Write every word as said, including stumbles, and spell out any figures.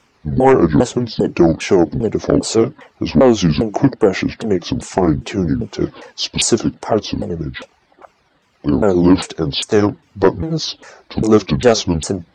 More adjustments that don't show up in the default set, as well as using quick brushes to make some fine-tuning to specific parts of an image. There are lift and stamp buttons to lift adjustments and